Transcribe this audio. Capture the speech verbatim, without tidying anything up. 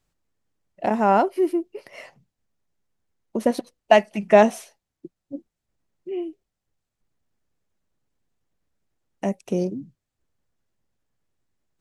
Ajá. Usa sus tácticas. Ok.